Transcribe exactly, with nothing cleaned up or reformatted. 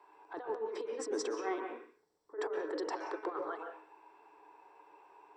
I don't believe he is Mister Vrain, retorted the detective bluntly.